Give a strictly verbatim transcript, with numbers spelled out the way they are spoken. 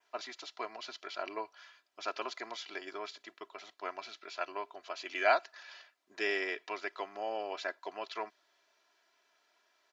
marxistas podemos expresarlo, o sea, todos los que hemos leído este tipo de cosas podemos expresarlo con facilidad, de, pues de cómo, o sea, cómo Trump